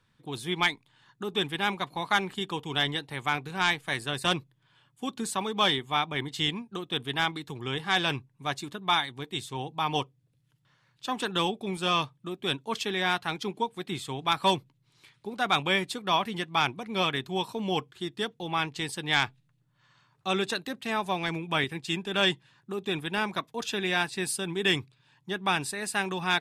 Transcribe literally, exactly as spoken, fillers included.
của Duy Mạnh, đội tuyển Việt Nam gặp khó khăn khi cầu thủ này nhận thẻ vàng thứ hai phải rời sân. Phút thứ sáu mươi bảy và bảy mươi chín, đội tuyển Việt Nam bị thủng lưới hai lần và chịu thất bại với tỷ số ba một. Trong trận đấu cùng giờ, đội tuyển Australia thắng Trung Quốc với tỷ số ba không. Cũng tại bảng B, trước đó thì Nhật Bản bất ngờ để thua không một khi tiếp Oman trên sân nhà. Ở lượt trận tiếp theo vào ngày bảy tháng chín tới đây, đội tuyển Việt Nam gặp Australia trên sân Mỹ Đình. Nhật Bản sẽ sang Doha